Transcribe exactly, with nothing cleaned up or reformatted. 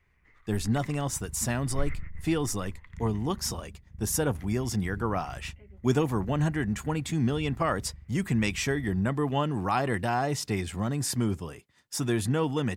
There's nothing else that sounds like, feels like, or looks like the set of wheels in your garage. With over one hundred twenty-two million parts, you can make sure your number one ride or die stays running smoothly. So there's no limit